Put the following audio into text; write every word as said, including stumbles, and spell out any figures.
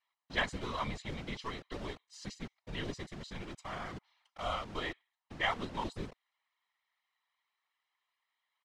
Jacksonville, I mean, excuse me, Detroit threw it sixty, nearly sixty percent of the time. Uh, but that was mostly